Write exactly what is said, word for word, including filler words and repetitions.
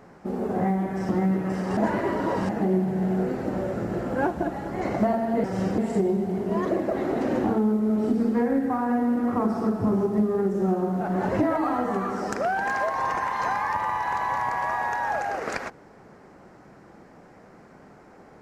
That is um, she's a very fine crossword puzzle doer as well. Carol Isaacs.